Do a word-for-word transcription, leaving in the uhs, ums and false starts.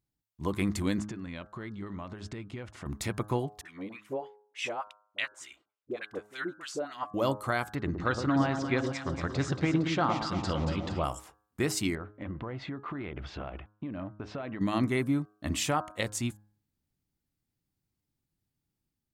Looking to instantly upgrade your Mother's Day gift from typical to meaningful? Shop Etsy. Get up to thirty percent off well-crafted and personalized gifts from participating shops until May twelfth. This year, embrace your creative side. You know, the side your mom gave you, and shop Etsy.